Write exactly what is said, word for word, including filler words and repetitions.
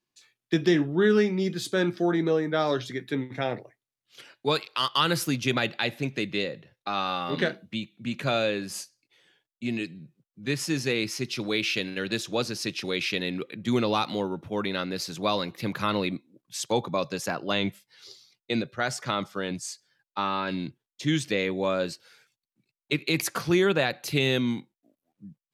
Did they really need to spend forty million dollars to get Tim Connolly? Well, honestly, Jim, I, I think they did. Um, okay. Be, because, you know, this is a situation, or this was a situation, and doing a lot more reporting on this as well. And Tim Connolly spoke about this at length in the press conference on Tuesday. Was it, it's clear that Tim